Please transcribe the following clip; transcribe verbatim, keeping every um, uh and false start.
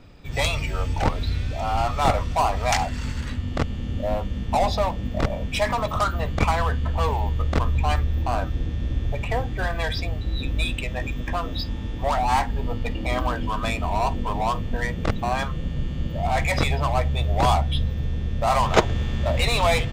danger, of course. Uh, I'm not implying that. Uh, also, uh, check on the curtain in Pirate Cove from time to time. The character in there seems unique in that he becomes more active if the cameras remain off for long periods of time. I guess he doesn't like being watched. I don't know. Uh, anyway,